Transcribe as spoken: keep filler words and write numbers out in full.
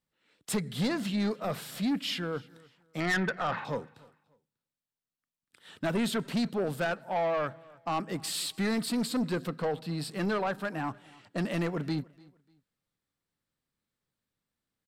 to give you a future and a hope. Now, these are people that are um, experiencing some difficulties in their life right now, and, and it would be